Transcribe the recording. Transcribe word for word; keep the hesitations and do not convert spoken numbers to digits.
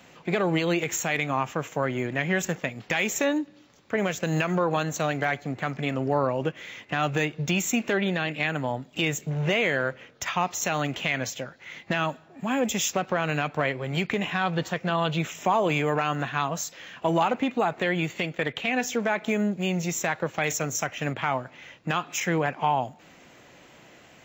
We got a really exciting offer for you. Now, here's the thing. Dyson, pretty much the number one selling vacuum company in the world. Now, the D C thirty-nine Animal is their top selling canister. Now, why would you schlep around an upright when you can have the technology follow you around the house? A lot of people out there, you think that a canister vacuum means you sacrifice on suction and power. Not true at all.